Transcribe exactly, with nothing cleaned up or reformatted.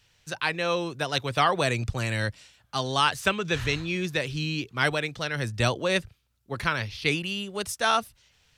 I know that, like, with our wedding planner, a lot, some of the venues that he, my wedding planner has dealt with were kind of shady with stuff.